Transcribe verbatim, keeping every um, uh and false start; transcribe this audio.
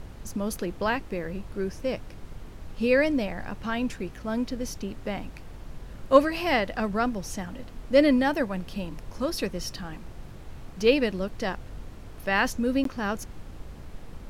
mostly blackberry, grew thick. Here and there a pine tree clung to the steep bank. Overhead a rumble sounded. Then another one came, closer this time. David looked up. Fast-moving clouds